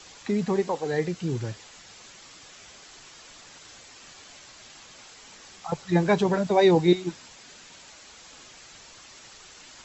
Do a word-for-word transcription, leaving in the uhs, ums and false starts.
की भी थोड़ी पॉपुलैरिटी थी उधर। अब प्रियंका चोपड़ा तो भाई होगी ही।